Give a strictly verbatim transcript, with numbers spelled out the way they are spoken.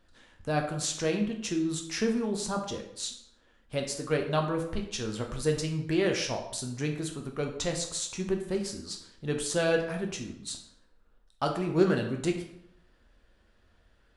They are constrained to choose trivial subjects, hence the great number of pictures representing beer shops and drinkers with the grotesque, stupid faces in absurd attitudes, ugly women and ridiculous